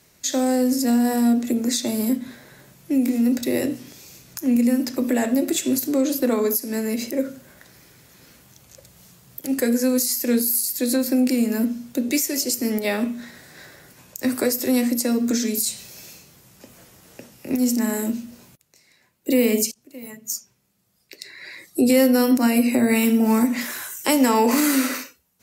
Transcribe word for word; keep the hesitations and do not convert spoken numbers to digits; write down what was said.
Большое за приглашение. Ангелина, привет. Ангелина, ты популярная, почему с тобой уже здороваются у меня на эфирах? Как зовут сестру? Сестру зовут Ангелина. Подписывайтесь на меня. В какой стране хотела бы жить? Не знаю. Привет. Привет. You don't like her anymore. I know.